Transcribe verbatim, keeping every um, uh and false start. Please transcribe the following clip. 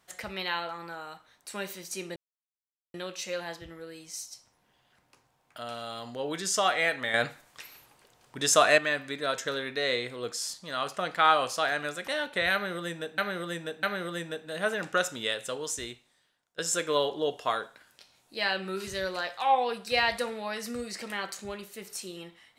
coming out on uh, twenty fifteen, but no trailer has been released. Um, well, we just saw Ant-Man. We just saw Ant-Man video trailer today. It looks, you know, I was telling Kyle, I saw Ant-Man, I was like, yeah, okay, I haven't really, I haven't really, I haven't really, it hasn't impressed me yet, so we'll see. That's just like a little, little part. Yeah, movies that are like, oh, yeah, don't worry, this movie's coming out twenty fifteen.